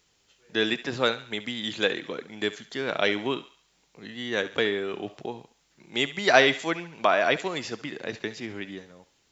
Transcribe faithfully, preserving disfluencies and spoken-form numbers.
the latest one maybe is like got in the future I work already I buy a Oppo maybe iPhone but iPhone is a bit expensive already ah now